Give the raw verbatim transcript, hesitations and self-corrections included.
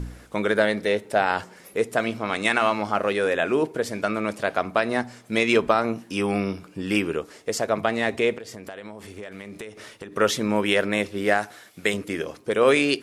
Concretamente esta, esta misma mañana vamos a Arroyo de la Luz presentando nuestra campaña Medio Pan y un Libro. Esa campaña que presentaremos oficialmente el próximo viernes día veintidós. Pero hoy